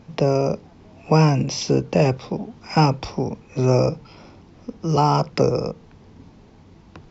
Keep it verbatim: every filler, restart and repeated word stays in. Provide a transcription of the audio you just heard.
The one step up the ladder.